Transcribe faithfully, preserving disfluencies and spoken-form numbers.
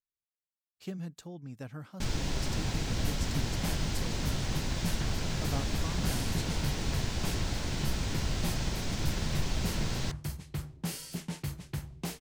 Kim had told me that her husband was taking the kids to his parents' over about five hours ago.